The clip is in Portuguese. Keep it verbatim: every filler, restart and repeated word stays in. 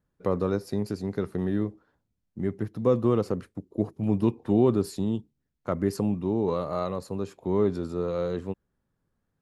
pra adolescência, assim, cara, foi meio, meio perturbadora, sabe? Tipo, o corpo mudou todo, assim, a cabeça mudou, a, a noção das coisas, as